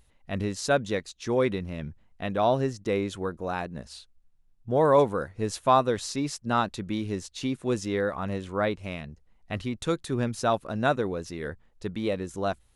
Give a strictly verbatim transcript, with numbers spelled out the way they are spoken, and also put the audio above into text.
and his subjects joyed in him, and all his days were gladness. Moreover, his father ceased not to be his chief wazir on his right hand, and he took to himself another wazir to be at his left.